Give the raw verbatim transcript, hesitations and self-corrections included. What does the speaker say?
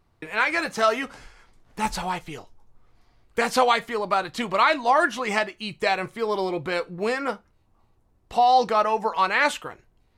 And I got to tell you, that's how I feel. That's how I feel about it too. But I largely had to eat that and feel it a little bit when Paul got over on Askren.